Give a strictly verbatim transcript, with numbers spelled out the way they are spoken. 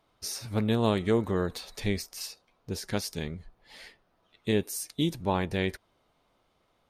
This vanilla yogurt tastes disgusting. Its eat-by date